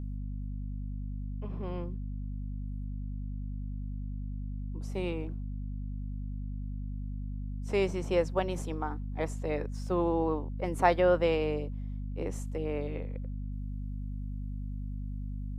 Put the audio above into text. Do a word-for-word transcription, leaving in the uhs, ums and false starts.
Ujú. Sí, sí, sí, sí, es buenísima. Este, su ensayo de, este,